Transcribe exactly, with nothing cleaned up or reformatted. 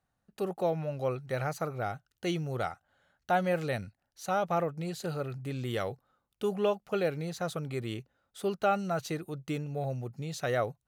तुर्क-मंगल देरहासारग्रा तैमूरआ Tamerlane, सा-भारतनि सोहोर दिल्लीयाव तुगलक फोलेरनि सासनगिरि सुल्तान नासिर-उद-दीन महमूदनि सायाव